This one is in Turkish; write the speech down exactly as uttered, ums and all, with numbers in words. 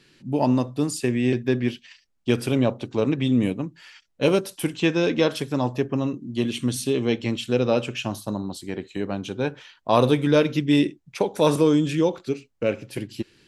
bu anlattığın seviyede bir yatırım yaptıklarını bilmiyordum. Evet, Türkiye'de gerçekten altyapının gelişmesi ve gençlere daha çok şans tanınması gerekiyor bence de. Arda Güler gibi çok fazla oyuncu yoktur belki Türkiye.